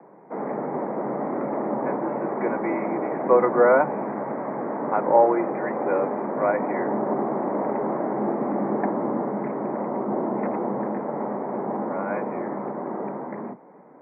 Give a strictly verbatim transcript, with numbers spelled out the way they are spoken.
And this is going to be these photographs I've always dreamed of right here.